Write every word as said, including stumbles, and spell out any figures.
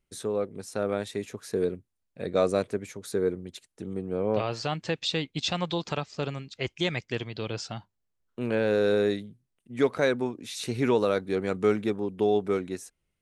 Birisi olarak mesela ben şeyi çok severim. E, Gaziantep'i çok severim. Hiç gittim mi bilmiyorum ama Gaziantep şey İç Anadolu taraflarının etli yemekleri miydi orası? e, yok hayır bu şehir olarak diyorum. Yani bölge bu doğu bölgesi.